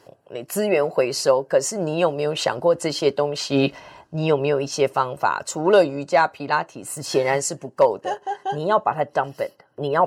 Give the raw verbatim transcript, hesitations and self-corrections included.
你资源回收，可是你有没有想过这些东西？你有没有一些方法？除了瑜伽、皮拉提斯，显然是不够的。你要把它 dump it， 你要